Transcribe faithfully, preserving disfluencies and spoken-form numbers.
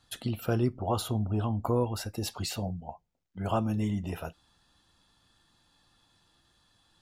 ce qu'il fallait pour assombrir encore cet esprit sombre, lui ramener l'idée fatale.